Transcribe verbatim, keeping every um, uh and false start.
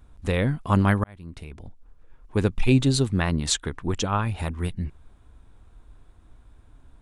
There, on my writing table, were the pages of manuscript which I had written.